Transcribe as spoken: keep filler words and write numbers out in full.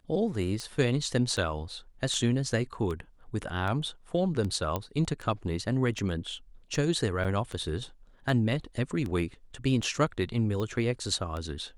All these furnished themselves as soon as they could with arms, formed themselves into companies and regiments, chose their own officers, and met every week to be instructed in military exercises.